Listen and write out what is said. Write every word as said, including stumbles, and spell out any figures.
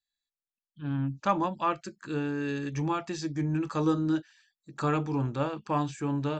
Hmm, tamam artık e, cumartesi gününün kalanını Karaburun'da, pansiyonda